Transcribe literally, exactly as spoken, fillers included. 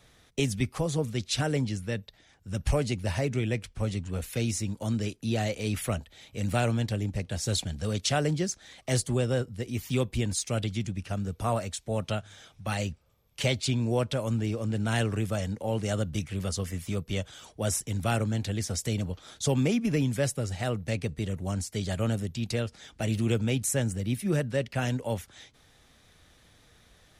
It's because of the challenges that the project, the hydroelectric projects were facing on the E I A front, environmental impact assessment. There were challenges as to whether the Ethiopian strategy to become the power exporter by catching water on the on the Nile River and all the other big rivers of Ethiopia was environmentally sustainable. So maybe the investors held back a bit at one stage. I don't have the details, but it would have made sense that if you had that kind of